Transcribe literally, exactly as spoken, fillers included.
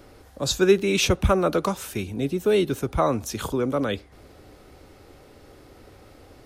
Os fyddi di isio panad o goffi, neu di ddweud wrth y plant i chwilio amdana i.